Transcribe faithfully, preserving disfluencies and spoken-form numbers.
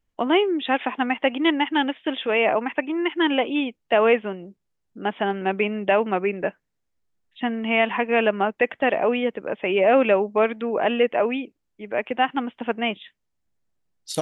والله مش عارفة، احنا محتاجين ان احنا نفصل شوية، او محتاجين ان احنا نلاقي توازن مثلا ما بين ده وما بين ده. عشان هي الحاجة لما تكتر قوي هتبقى سيئة، ولو برضو قلت قوي يبقى كده احنا ما استفدناش.